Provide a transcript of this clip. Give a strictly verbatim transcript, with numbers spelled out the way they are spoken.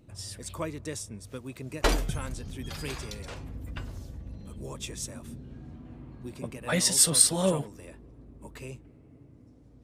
It's quite a distance, but we can get to the transit through the freight area. But watch yourself. We can get Why is it so slow? There, okay?